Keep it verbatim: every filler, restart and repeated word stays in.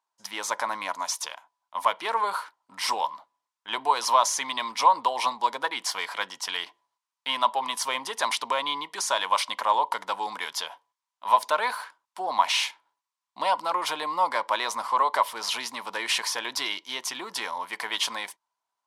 Две закономерности. Во-первых, Джон. Любой из вас с именем Джон должен благодарить своих родителей. И напомнить своим детям, чтобы они не писали ваш некролог, когда вы умрете. Во-вторых, помощь. Мы обнаружили много полезных уроков из жизни выдающихся людей, и эти люди, увековеченные в